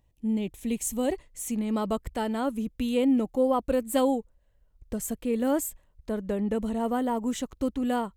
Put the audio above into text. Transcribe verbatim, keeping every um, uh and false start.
नेटफ्लिक्सवर सिनेमा बघताना व्ही.पी.एन. नको वापरत जाऊ. तसं केलंस तर दंड भरावा लागू शकतो तुला.